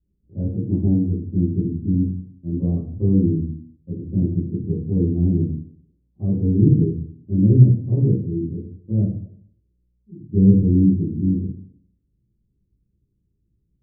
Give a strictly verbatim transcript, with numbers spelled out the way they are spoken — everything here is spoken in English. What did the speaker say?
Patrick Mahomes of the Kansas City Chiefs and Brock Purdy of the San Francisco forty-niners are believers, and they have publicly expressed their belief in Jesus.